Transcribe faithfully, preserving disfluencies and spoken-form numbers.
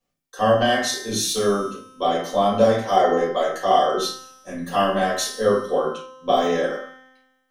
CarMax is served by Klondike Highway by cars and CarMax Airport by air.